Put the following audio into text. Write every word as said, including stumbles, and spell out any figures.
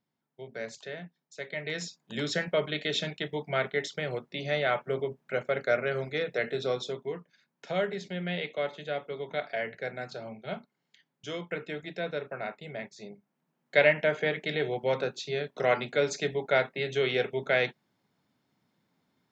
वो बेस्ट है। Second is Lucent publication की बुक मार्केट्स में होती है या आप लोग प्रेफर कर रहे होंगे, that is also good. Third इसमें मैं एक और चीज़ आप लोगों का ऐड करना चाहूँगा, जो प्रतियोगिता दर्पण आती है मैगजीन, करंट अफेयर के लिए वो बहुत अच्छी है। क्रॉनिकल्स की बुक आती है जो ईयर बुक का एक